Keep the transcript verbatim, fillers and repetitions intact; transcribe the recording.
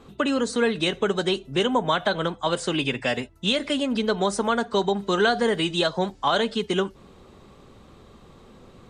இப்படி ஒரு சூழல் ஏற்படுவதை விரும்ப மாட்டாங்கன்னு அவர் சொல்லியிருக்காரு. இயற்கையின் இந்த மோசமான கோபம் பொருளாதார ரீதியாகவும் ஆரோக்கியத்திலும்